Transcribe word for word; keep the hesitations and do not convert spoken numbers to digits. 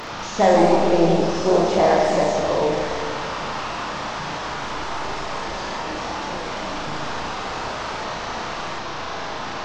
so it will be wheelchair accessible.